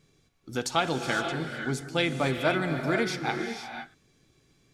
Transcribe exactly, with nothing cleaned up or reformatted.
The title character was played by veteran British actor